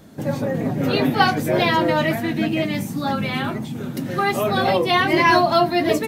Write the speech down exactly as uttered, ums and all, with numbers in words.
You folks now notice we're beginning to slow down. We're slowing down to go over this.